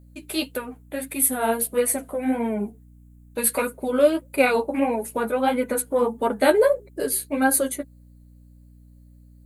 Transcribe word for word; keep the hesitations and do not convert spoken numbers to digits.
chiquito, pues quizás puede ser como, pues calculo que hago como cuatro galletas por, por tanda, pues unas ocho.